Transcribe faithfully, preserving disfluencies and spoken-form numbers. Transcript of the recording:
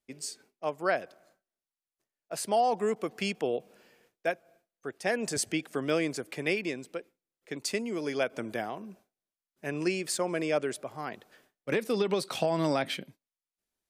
shades of red. A small group of people that pretend to speak for millions of Canadians, but continually let them down and leave so many others behind. But if the Liberals call an election